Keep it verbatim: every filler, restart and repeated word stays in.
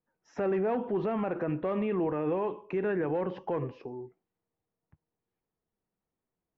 Se li va oposar Marc Antoni l'Orador que era llavors cònsol.